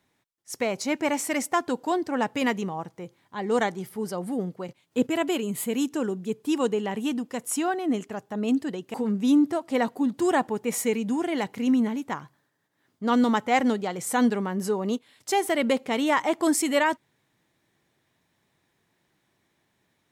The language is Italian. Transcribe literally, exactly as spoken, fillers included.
specie per essere stato contro la pena di morte, allora diffusa ovunque, e per aver inserito l'obiettivo della rieducazione nel trattamento dei casi, convinto che la cultura potesse ridurre la criminalità. Nonno materno di Alessandro Manzoni, Cesare Beccaria è considerato